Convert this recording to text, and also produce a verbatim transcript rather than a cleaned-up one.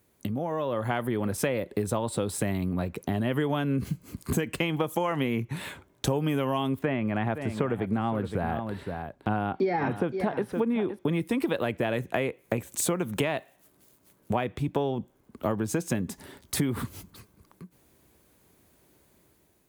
immoral, or however you want to say it, is also saying like, and everyone that came before me told me the wrong thing, and I have thing. to sort of acknowledge that. Acknowledge that. Uh, yeah, it's a t- yeah. It's when you when you think of it like that, I, I I sort of get why people are resistant to